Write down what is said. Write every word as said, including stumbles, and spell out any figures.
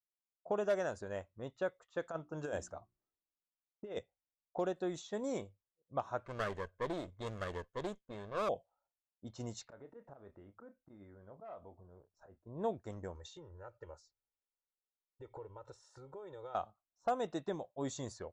これだけなんですよね。めちゃくちゃ簡単じゃないですか。で、これと一緒に、まあ、白米だったり、玄米だったりっていうのをいちにちかけて食べていくっていうのが僕の最近の減量飯になってます。で、これまたすごいのが、冷めてても美味しいんですよ。